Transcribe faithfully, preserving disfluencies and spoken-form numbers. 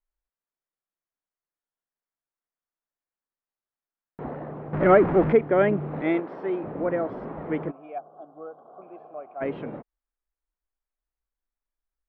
Anyway, we'll keep going and see what else we can hear and work from this location.